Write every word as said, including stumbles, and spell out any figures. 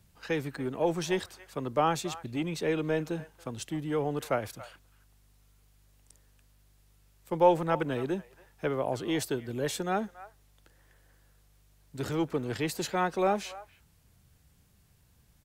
geef ik u een overzicht van de basisbedieningselementen van de Studio honderdvijftig. Van boven naar beneden hebben we als eerste de lessenaar, de geroepen registerschakelaars,